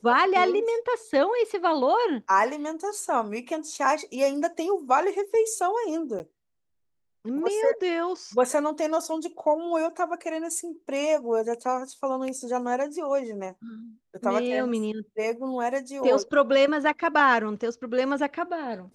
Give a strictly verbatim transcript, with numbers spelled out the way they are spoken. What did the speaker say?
Vale a alimentação esse valor? A alimentação, mil e quinhentos reais. E ainda tem o vale-refeição ainda. Meu você, Deus! Você não tem noção de como eu tava querendo esse emprego. Eu já tava te falando isso, já não era de hoje, né? Eu tava Meu querendo menino. esse emprego, não era de Teus hoje. Teus problemas acabaram, teus problemas acabaram.